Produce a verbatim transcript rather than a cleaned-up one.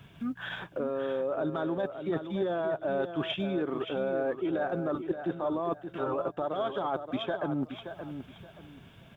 المعلومات السياسية تشير إلى أن الاتصالات تراجعت بشأن